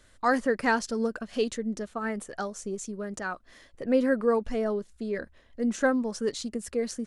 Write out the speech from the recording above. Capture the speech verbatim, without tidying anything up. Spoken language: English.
Arthur cast a look of hatred and defiance at Elsie as he went out, that made her grow pale with fear, and tremble so that she could scarcely